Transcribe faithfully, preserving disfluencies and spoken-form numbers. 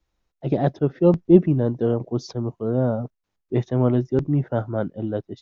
اگه اطرافیام ببینن دارم غصه میخورم به احتمال زیاد می‌فهمن علتش چیه.